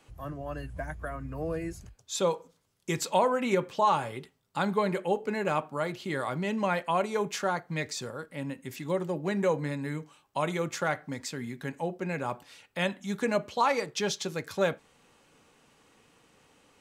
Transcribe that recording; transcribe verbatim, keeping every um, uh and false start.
unwanted background noise. So it's already applied. I'm going to open it up right here. I'm in my audio track mixer, and if you go to the window menu, audio track mixer, you can open it up and you can apply it just to the clip.